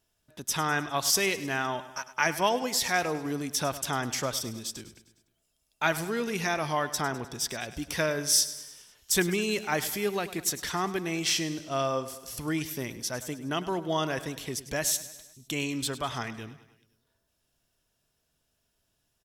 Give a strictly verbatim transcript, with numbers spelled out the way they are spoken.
at the time, I'll say it now, I've always had a really tough time trusting this dude. I've really had a hard time with this guy because to me, I feel like it's a combination of three things. I think number one, I think his best games are behind him.